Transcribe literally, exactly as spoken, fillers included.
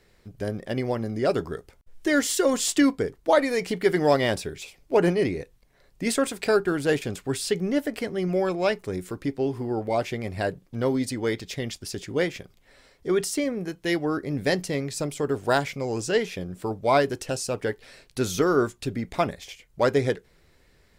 than anyone in the other group. They're so stupid. Why do they keep giving wrong answers? What an idiot. These sorts of characterizations were significantly more likely for people who were watching and had no easy way to change the situation. It would seem that they were inventing some sort of rationalization for why the test subject deserved to be punished, why they had